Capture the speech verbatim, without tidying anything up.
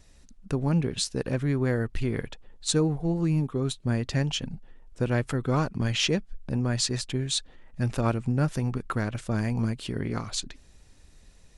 The wonders that everywhere appeared so wholly engrossed my attention that I forgot my ship and my sisters, and thought of nothing but gratifying my curiosity.